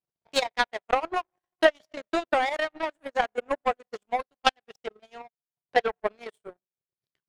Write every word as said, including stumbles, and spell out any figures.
οποία κάθε χρόνο το Ινστιτούτο Έρευνας Βυζαντινού Πολιτισμού του Πανεπιστημίου Πελοποννήσου.